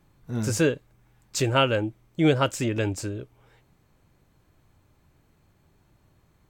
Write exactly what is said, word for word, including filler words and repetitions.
嗯、只是其他人因为他自己的认知。